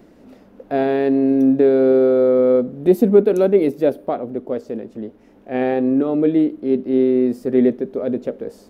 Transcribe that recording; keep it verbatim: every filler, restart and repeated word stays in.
And uh, distributed loading is just part of the question actually, and normally it is related to other chapters.